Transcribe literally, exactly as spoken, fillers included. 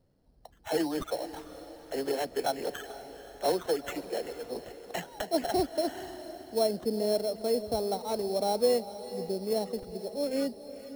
Hey, Rico. Ay, binatbinan niyo. Tahu say chief gani ko. Waa injineer Faysal Ali Waraabe gudoomiyaha xisbiga U C I D